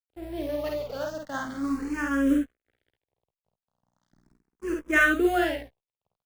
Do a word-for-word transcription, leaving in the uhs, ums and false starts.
นี่มันวันเออกันยังหยุดยาวด้วย